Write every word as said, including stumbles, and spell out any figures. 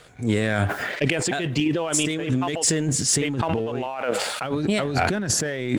Yeah, against a good uh, D though. I mean, same with Mixon, same with Boyd. A lot of. I was yeah. I was gonna say